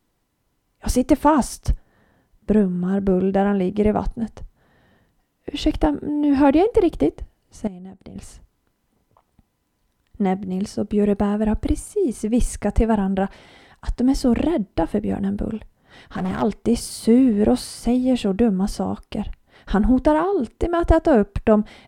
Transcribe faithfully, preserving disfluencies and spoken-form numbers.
Jag sitter fast, brummar Bull där han ligger i vattnet. Ursäkta, nu hörde jag inte riktigt, säger Näbbnils. Näbbnils och Bjurrebäver har precis viskat till varandra att de är så rädda för björnen Bull. Han är alltid sur och säger så dumma saker. Han hotar alltid med att äta upp dem